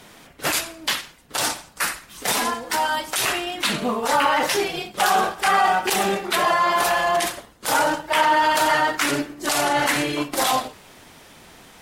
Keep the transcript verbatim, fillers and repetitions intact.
무엇이 똑같은가?